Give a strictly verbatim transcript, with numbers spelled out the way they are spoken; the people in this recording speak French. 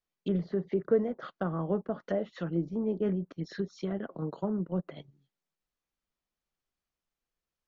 Il se fait connaître par un reportage sur les inégalités sociales en Grande-Bretagne.